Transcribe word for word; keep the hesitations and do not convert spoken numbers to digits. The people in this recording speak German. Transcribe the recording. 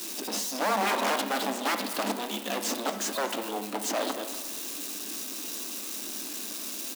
ist so hochautomatisiert, dass man ihn als linksautonom bezeichnet.